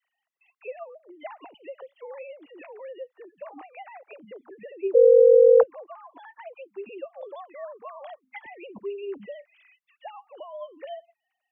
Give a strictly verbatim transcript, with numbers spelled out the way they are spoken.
You know, the story is to know where this is going, and I think this is going to be difficult. I think we need to hold on to our bullets, and I think we need to stop all of this.